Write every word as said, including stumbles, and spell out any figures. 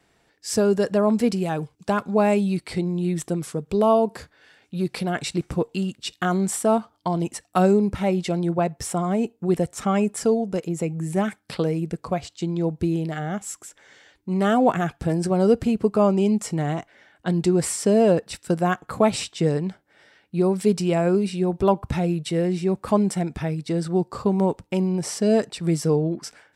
so that they're on video. That way you can use them for a blog. You can actually put each answer on its own page on your website with a title that is exactly the question you're being asked. Now what happens when other people go on the internet and do a search for that question, your videos, your blog pages, your content pages will come up in the search results